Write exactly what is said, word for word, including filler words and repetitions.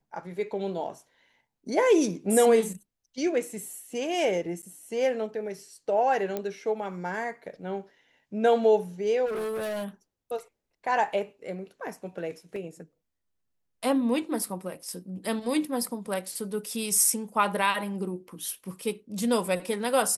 a viver como nós. E aí, não Sim. existiu esse ser, esse ser não tem uma história, não deixou uma marca, não, não moveu. É. Cara, é, é muito mais complexo, pensa. É muito mais complexo. É muito mais complexo do que se enquadrar em grupos. Porque, de novo, é aquele negócio.